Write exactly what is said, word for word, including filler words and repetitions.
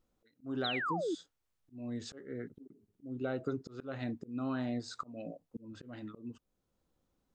muy laicos, muy, eh, muy laicos, entonces la gente no es como, como uno se imagina los musulmanes.